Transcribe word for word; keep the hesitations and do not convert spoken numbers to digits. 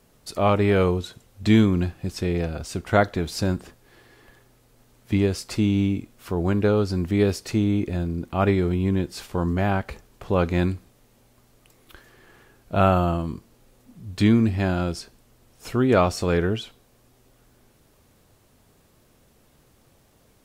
It's Audio's Dune. It's a uh, subtractive synth. V S T for Windows and V S T and audio units for Mac plugin. Um, Dune has three oscillators.